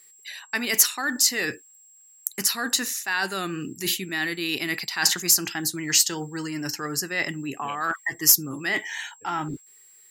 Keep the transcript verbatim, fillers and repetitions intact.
I mean, it's hard to it's hard to fathom the humanity in a catastrophe sometimes when you're still really in the throes of it, and we are yeah. at this moment. Yeah. Um,